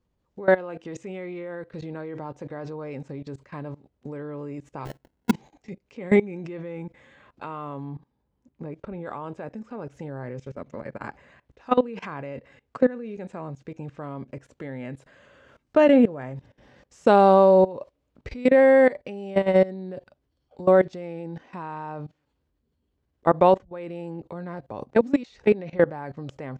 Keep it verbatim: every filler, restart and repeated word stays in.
where like your senior year, because you know you're about to graduate, and so you just kind of literally stop caring and giving, um, like putting your all into, I think it's called like senioritis or something like that. Totally had it. Clearly you can tell I'm speaking from experience. But anyway, so Peter and Laura Jean have are both waiting, or not both. It was each waiting to hear back from Stanford.